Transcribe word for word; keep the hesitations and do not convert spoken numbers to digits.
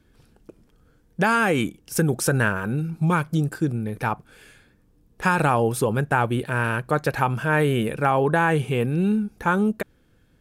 ได้สนุกสนานมากยิ่งขึ้นนะครับถ้าเราสวมแว่นตา วี อาร์ ก็จะทำให้เราได้เห็นทั้ง